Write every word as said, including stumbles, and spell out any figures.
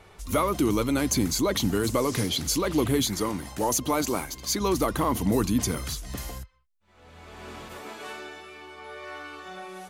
Valid through eleven nineteen. Selection varies by location. Select locations only. While supplies last. See Lowe's dot com for more details.